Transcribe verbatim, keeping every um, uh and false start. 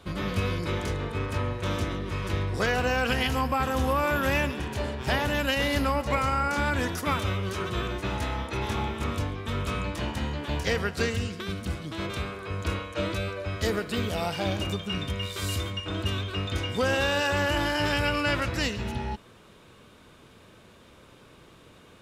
Well, there ain't nobody worrying, and it ain't nobody crying. Every day, every day I have the blues. Well, every day